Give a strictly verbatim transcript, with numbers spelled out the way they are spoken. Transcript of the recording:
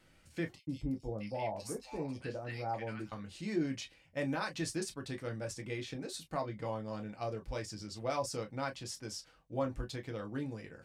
fifty people involved. This thing could unravel and become huge. And not just this particular investigation. This was probably going on in other places as well. So not just this one particular ringleader.